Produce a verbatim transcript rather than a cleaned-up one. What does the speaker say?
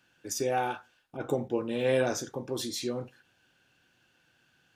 sea a componer, a hacer composición.